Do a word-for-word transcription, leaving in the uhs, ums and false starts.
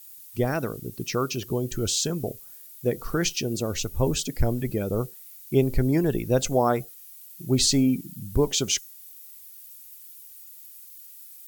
gather, that the church is going to assemble, that Christians are supposed to come together in community. That's why we see books of